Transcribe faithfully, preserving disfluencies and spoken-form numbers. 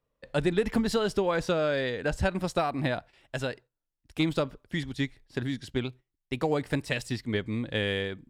Og det er en lidt kompliceret historie, så øh, lad os tage den fra starten her. Altså, GameStop, fysisk butik, selv fysiske spil, det går ikke fantastisk med dem. Øh,